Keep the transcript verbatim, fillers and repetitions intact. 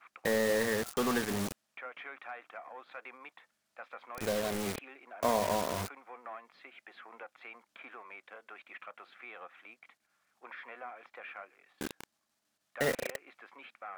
Eh, solo leveling. Churchill teilte außerdem mit, dass das neue Ziel in einer oh, oh, oh. fünfundneunzig bis hundertzehn Kilometer durch die Stratosphäre fliegt und schneller als der Schall ist. Daher ist es nicht wahr.